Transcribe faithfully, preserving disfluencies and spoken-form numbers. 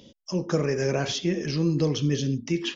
El carrer de Gràcia és un dels més antics